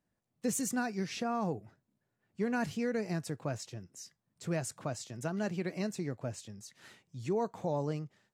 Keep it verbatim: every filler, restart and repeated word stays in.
This is not your show. You're not here to answer questions, to ask questions. I'm not here to answer your questions. You're calling